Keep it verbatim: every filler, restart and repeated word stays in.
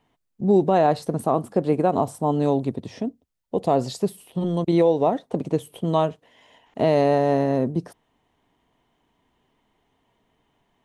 Bu bayağı işte mesela Anıtkabir'e giden Aslanlı yol gibi düşün. O tarz işte sütunlu bir yol var. Tabii ki de sütunlar eee, bir